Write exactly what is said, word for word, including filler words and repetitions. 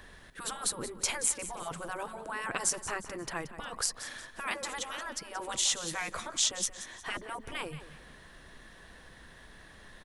She was also intensely bored with her own wear as if packed in a tight box. Her individuality, of which she was very conscious, had no play.